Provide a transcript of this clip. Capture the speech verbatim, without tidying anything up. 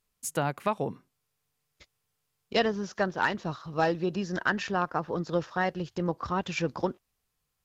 Donnerstag. Warum? Ja, das ist ganz einfach, weil wir diesen Anschlag auf unsere freiheitlich-demokratische Grund